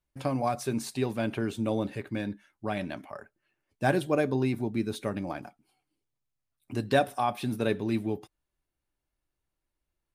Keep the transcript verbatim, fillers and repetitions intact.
Anton Watson, Steele Venters, Nolan Hickman, Ryan Nembhard. That is what I believe will be the starting lineup. The depth options that I believe will play